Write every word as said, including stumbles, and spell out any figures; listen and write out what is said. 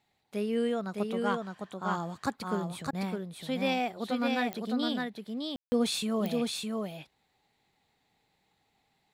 っていうようなことが分かってくるんでしょうね。それで大人になるときに移動しようへ移動しようへ